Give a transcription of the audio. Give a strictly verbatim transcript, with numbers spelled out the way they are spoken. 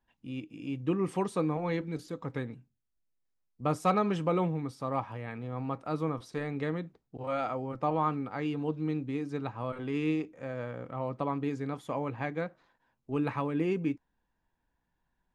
ي- يدوله الفرصة ان هو يبني الثقة تاني. بس انا مش بلومهم الصراحة، يعني هم اتأذوا نفسيا جامد و- وطبعا اي مدمن بيأذي اللي حواليه، آه، هو طبعا بيأذي نفسه اول حاجة، واللي حواليه